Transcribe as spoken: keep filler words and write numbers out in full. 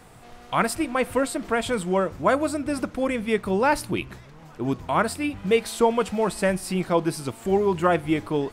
Honestly, my first impressions were, why wasn't this the podium vehicle last week? It would honestly make so much more sense seeing how this is a four-wheel drive vehicle